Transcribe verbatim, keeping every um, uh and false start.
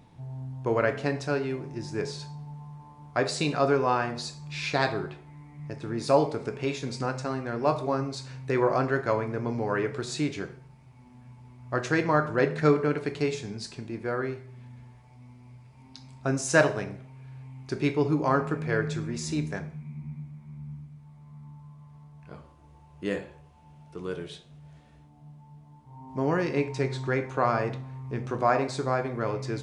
But what I can tell you is this. I've seen other lives shattered at the result of the patients not telling their loved ones they were undergoing the Memoria procedure. Our trademark red code notifications can be very unsettling to people who aren't prepared to receive them. Oh, yeah, the letters. Memoria Incorporated takes great pride in providing surviving relatives